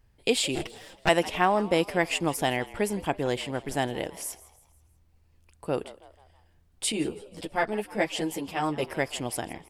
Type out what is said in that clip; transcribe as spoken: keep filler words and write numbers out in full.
issued by the Callum Bay Correctional Center prison population representatives. Quote, to the Department of Corrections and Callum Bay Correctional Center.